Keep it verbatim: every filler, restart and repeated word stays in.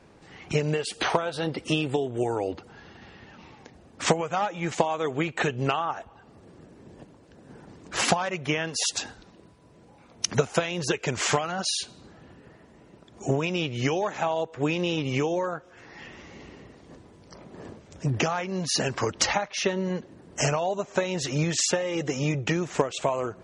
in this present evil world. For without you, Father, we could not fight against the things that confront us. We need your help. We need your guidance and protection and all the things that you say that you do for us, Father.